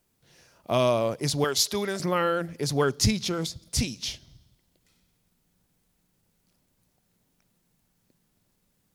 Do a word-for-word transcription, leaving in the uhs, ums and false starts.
Uh, it's where students learn. It's where teachers teach.